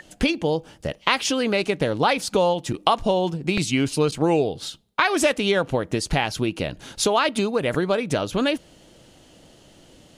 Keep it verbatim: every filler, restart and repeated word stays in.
People that actually make it their life's goal to uphold these useless rules. I was at the airport this past weekend, so I do what everybody does when they